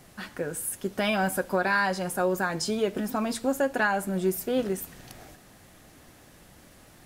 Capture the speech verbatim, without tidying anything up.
marcas que tenham essa coragem, essa ousadia, principalmente que você traz nos desfiles,